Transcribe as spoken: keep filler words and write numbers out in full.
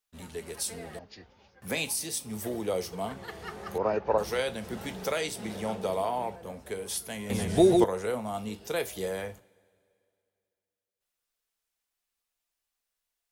de Gatineau. Donc, vingt-six nouveaux logements pour un projet d'un peu plus de treize millions de dollars. Donc, euh, c'est un, un beau projet. On en est très fiers.